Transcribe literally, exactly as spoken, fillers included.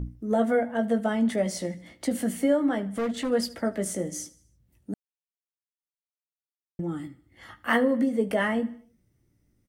lover of the vine dresser, to fulfill my virtuous purposes. One, I will be the guide